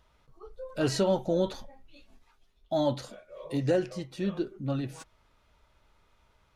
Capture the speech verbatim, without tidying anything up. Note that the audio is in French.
Elle se rencontre entre et d'altitude dans les